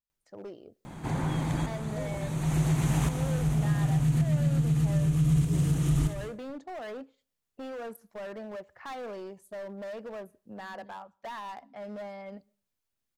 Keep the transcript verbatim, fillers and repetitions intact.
to leave. And then he was mad at Tori because, Tori being Tori, he was flirting with Kylie, so Meg was mad about that. And then